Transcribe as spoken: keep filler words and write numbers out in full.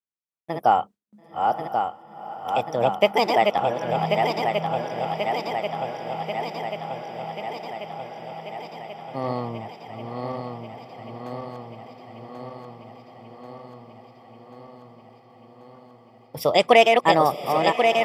なんか、あ、なんか、えっと、ろっぴゃくえんで買えた。うーん、うーん、うーん、うーん、うーん、うーん、うーん。そう、え、これ、あの、え、これ